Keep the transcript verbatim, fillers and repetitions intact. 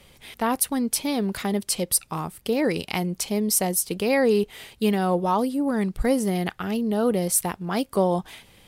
That's when Tim kind of tips off Gary, and Tim says to Gary, you know, while you were in prison, I noticed that Michael